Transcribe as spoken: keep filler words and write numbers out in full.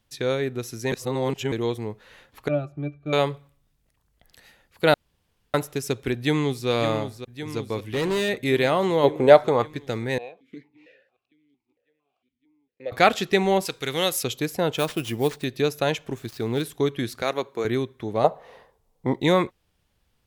и да се вземе много сериозно. В крайна сметка, в крайна сметка са предимно за забавление и реално, ако някой ме пита мене, макар че те могат да се превърнат в съществена част от живота ти и ти да станеш професионалист, който изкарва пари от това, имам